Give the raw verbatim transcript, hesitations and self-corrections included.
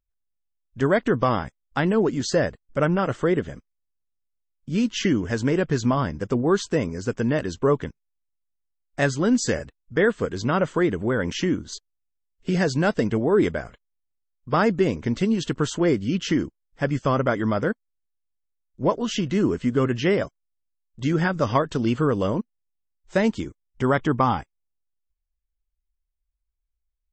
Director Bai, I know what you said, but I'm not afraid of him. Yi Chu has made up his mind that the worst thing is that the net is broken. As Lin said, Barefoot is not afraid of wearing shoes. He has nothing to worry about. Bai Bing continues to persuade Yi Chu, have you thought about your mother? What will she do if you go to jail? Do you have the heart to leave her alone? Thank you, Director Bai.